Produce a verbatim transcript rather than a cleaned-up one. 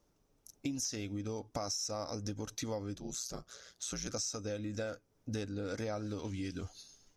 In seguito passa al Deportivo Vetusta, società satellite del Real Oviedo.